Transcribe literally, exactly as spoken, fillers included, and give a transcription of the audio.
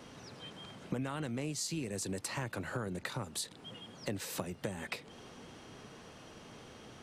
Manana may see it as an attack on her and the cubs, and fight back.